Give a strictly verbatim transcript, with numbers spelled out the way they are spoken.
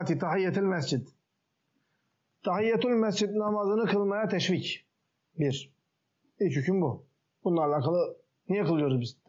Tahiyyetül mescid. Tahiyyetül mescid namazını kılmaya teşvik. Bir. İlk hüküm bu. Bununla alakalı niye kılıyoruz biz